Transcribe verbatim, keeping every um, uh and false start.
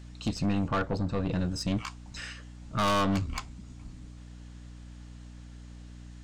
keeps emitting particles until the end of the scene. Um,